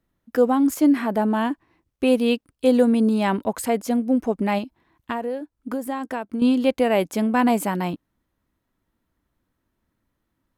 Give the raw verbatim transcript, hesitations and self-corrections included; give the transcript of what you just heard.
गोबांसिन हादामा ferric aluminium अक्साइडजों बुंफबनाय आरो गोजा गाबनि लेटेराइटजों बानायजानाय।